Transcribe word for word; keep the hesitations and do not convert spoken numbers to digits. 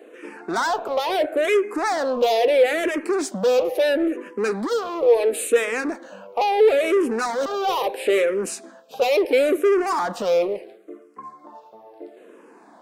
Like my great-granddaddy Atticus Bedford McGee once said, always know your options. Thank you for watching.